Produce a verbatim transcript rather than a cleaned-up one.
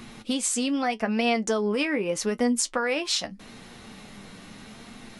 He seemed like a man delirious with inspiration.